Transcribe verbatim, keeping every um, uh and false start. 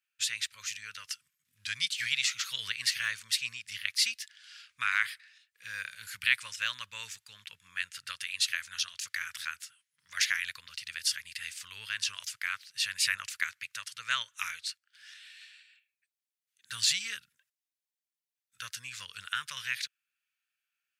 inschrijvingsprocedure dat de niet juridisch geschoolde inschrijver misschien niet direct ziet, maar uh, een gebrek wat wel naar boven komt op het moment dat de inschrijver naar zijn advocaat gaat. Waarschijnlijk omdat hij de wedstrijd niet heeft verloren en zo'n advocaat, zijn, zijn advocaat pikt dat er wel uit. Dan zie je dat in ieder geval een aantal rechters